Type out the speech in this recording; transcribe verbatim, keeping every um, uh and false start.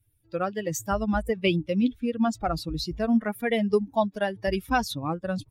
Electoral del Estado más de veinte mil firmas para solicitar un referéndum contra el tarifazo al transporte.